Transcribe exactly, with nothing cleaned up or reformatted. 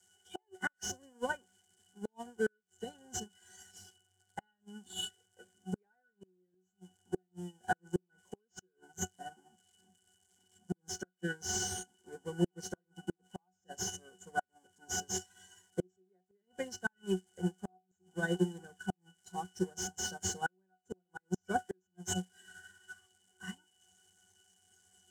actually like longer things. And the irony is, when I was in my courses and the instructors, when we were starting to do the process for, for writing the thesis, they said, yeah, if anybody's got any, any problems with writing, you know, come talk to us and stuff. So I went up to one of my instructors and I said,